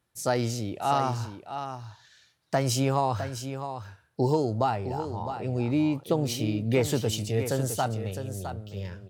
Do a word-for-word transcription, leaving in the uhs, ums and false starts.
在是啊，是啊，但是吼，但是吼，有好有歹啦吼，因为你总是艺术，就是一个真善美的物件。